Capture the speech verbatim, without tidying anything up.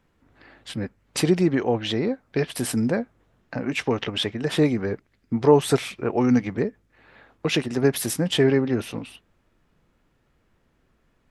Şimdi üç D bir objeyi web sitesinde yani üç boyutlu bir şekilde şey gibi browser e, oyunu gibi o şekilde web sitesine çevirebiliyorsunuz.